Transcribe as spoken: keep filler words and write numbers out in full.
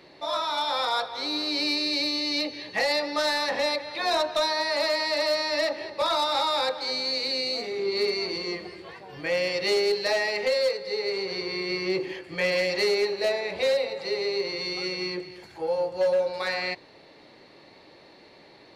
है महकते बाकी मेरे लहजे मेरे लहजे को वो मैं